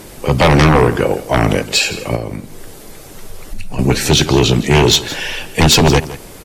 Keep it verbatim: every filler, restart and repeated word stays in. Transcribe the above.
about an hour ago on it, um, on what physicalism is, and some of the